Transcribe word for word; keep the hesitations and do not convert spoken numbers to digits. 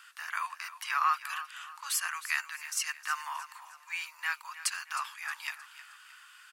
درو ادعا کرد که سروک اندونیسیت دماغ وی نگوت داخویانیه.